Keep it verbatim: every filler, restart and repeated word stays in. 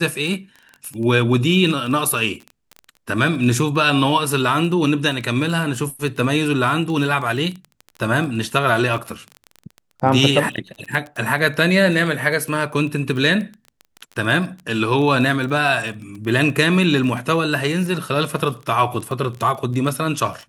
في ايه و- ودي ناقصه ايه. تمام، نشوف بقى النواقص اللي عنده ونبدأ نكملها، نشوف التميز اللي عنده ونلعب عليه. تمام، نشتغل عليه اكتر. فهمتك. دي طب حاجة الحاجة الحاجة التانية، نعمل حاجة اسمها كونتنت بلان. تمام، اللي هو نعمل بقى بلان كامل للمحتوى اللي هينزل خلال فترة التعاقد. فترة التعاقد دي مثلا شهر.